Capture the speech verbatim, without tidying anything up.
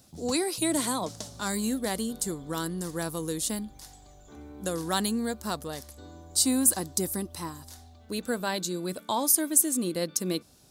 We're here to help. Are you ready to run the revolution? The Running Republic. Choose a different path. We provide you with all services needed to make